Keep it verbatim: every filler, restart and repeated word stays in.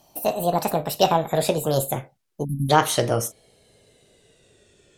Z jednoczesnym pośpiechem ruszyli z miejsca. Zawsze dos.